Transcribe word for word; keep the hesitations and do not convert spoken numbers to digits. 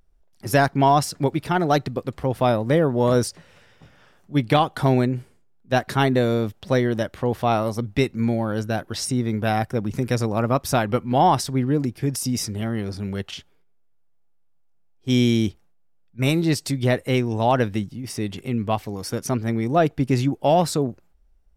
Zach Moss, what we kind of liked about the profile there was we got Cohen, that kind of player that profiles a bit more as that receiving back that we think has a lot of upside. But Moss, we really could see scenarios in which he manages to get a lot of the usage in Buffalo. So that's something we like, because you also